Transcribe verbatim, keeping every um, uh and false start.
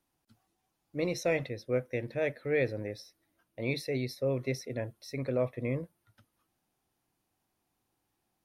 Many scientists work their entire careers on this, and you say you solved this in a single afternoon?